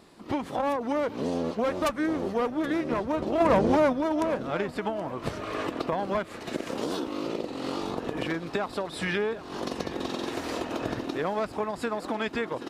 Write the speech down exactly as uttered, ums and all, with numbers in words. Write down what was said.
Peu frein, ouais, ouais, t'as vu, ouais, ouais, ligne, ouais, gros là, ouais, ouais, ouais. Allez, c'est bon. Enfin, bref. Je vais me taire sur le sujet. Et on va se relancer dans ce qu'on était, quoi.